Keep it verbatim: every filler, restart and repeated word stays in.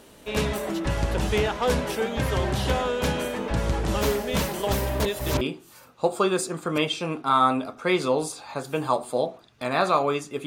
To be a home truth on show. Home is locked with the... Hopefully this information on appraisals has been helpful, and as always, if